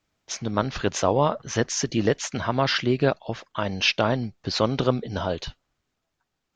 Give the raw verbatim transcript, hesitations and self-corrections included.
Manfred Sauer setzte die letzten Hammerschläge auf einen Stein besonderem Inhalt.